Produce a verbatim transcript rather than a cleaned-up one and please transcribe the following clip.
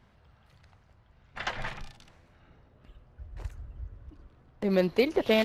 Y mentirte, estoy